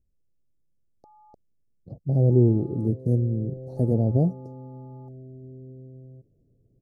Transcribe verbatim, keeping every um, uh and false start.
عملوا الاتنين حاجة مع بعض.